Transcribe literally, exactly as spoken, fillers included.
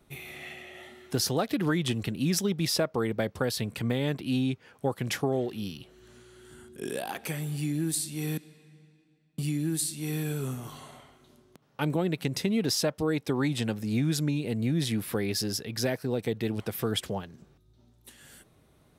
The selected region can easily be separated by pressing Command E or Control E. I can use you, use you. I'm going to continue to separate the region of the use me and use you phrases exactly like I did with the first one.